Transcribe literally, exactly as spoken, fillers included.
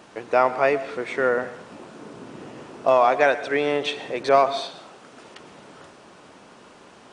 Downpipe for sure. Oh, I got a three inch exhaust.